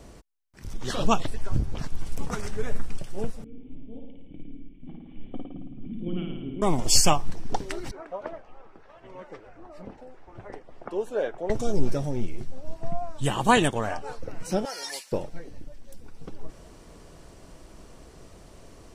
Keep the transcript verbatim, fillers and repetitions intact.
やばい。今の下。どうすれ、この影見た方がいい？やばいねこれ。下がれもっと。